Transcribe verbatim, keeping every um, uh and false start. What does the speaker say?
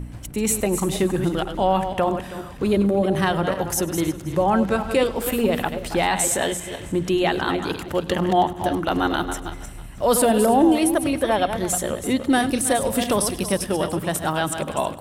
Den kom tjugohundraarton och genom åren här har det också blivit barnböcker och flera pjäser. Meddelan gick på Dramaten bland annat. Och så en lång lista på litterära priser och utmärkelser och förstås, vilket jag tror att de flesta har ganska bra